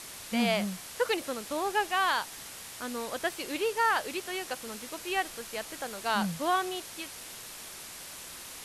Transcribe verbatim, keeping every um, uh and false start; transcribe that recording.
で、うんうん、特にその動画があの私売りが売りというかその自己 ピーアール としてやってたのが、うん、フォアミって言って